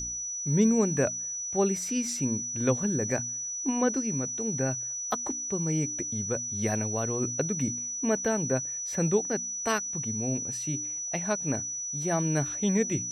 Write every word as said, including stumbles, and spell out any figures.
ꯃꯤꯉꯣꯟꯗ ꯄꯣꯂꯤꯁꯤꯁꯤꯡ ꯂꯧꯍꯜꯂꯒ ꯃꯗꯨꯒꯤ ꯃꯇꯨꯡꯗ ꯑꯀꯨꯞꯄ ꯃꯌꯦꯛꯇ ꯏꯕ ꯌꯥꯅꯋꯥꯔꯣꯜ ꯑꯗꯨꯒꯤ ꯃꯇꯥꯡꯗ ꯁꯟꯗꯣꯛꯅ ꯇꯥꯛꯄꯒꯤ ꯃꯋꯣꯡ ꯑꯁꯤ ꯑꯩꯍꯥꯛꯅ ꯌꯥꯝꯅ ꯍꯩꯅꯗꯦ ꯫